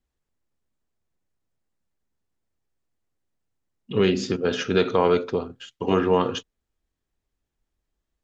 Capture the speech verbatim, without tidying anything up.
Oui, c'est vrai, je suis d'accord avec toi. Je te rejoins,